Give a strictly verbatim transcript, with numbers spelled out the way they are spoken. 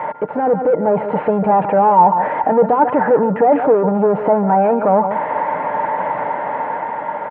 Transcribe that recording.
It's not a bit nice to faint after all, and the doctor hurt me dreadfully when he was setting my ankle.